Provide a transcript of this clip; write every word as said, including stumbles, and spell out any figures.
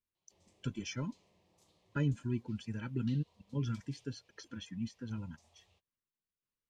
Tot i això, va influir considerablement en molts artistes expressionistes alemanys.